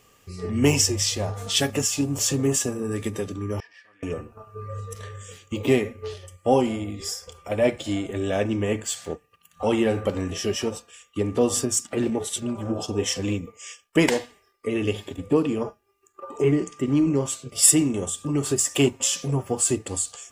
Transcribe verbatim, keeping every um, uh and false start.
Meses ya, ya casi once meses desde que terminó Evangelion. Y que hoy Araki en la Anime Expo, hoy era el panel de JoJo's, y entonces él mostró un dibujo de Jolene. Pero en el escritorio, él tenía unos diseños, unos sketches, unos bocetos